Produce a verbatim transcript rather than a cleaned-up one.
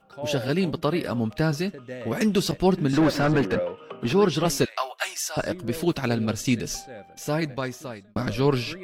وشغالين بطريقة ممتازة، وعنده سبورت من لويس هاملتون، جورج راسل أو أي سائق بفوت على المرسيدس سايد باي سايد مع جورج